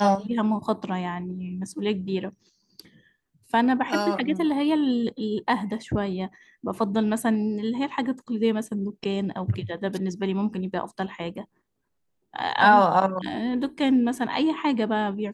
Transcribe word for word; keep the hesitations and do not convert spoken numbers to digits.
اه. فيها مخاطرة، يعني مسؤولية كبيرة. فأنا بحب اه. الحاجات اه. اللي هي ال- الأهدى شوية. بفضل مثلا اللي هي الحاجات التقليدية، مثلا دكان أو كده، ده بالنسبة لي ممكن يبقى أفضل حاجة. أو اه. اه. دكان مثلا، أي حاجة بقى